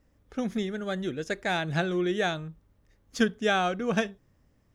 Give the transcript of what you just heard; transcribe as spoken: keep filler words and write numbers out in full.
พรุ่งนี้มันวันหยุดราชการฮะรู้หรือยังหยุดยาวด้วย